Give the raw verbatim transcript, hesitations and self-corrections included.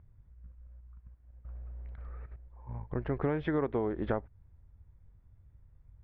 어, 그럼 좀 그런 식으로도 이제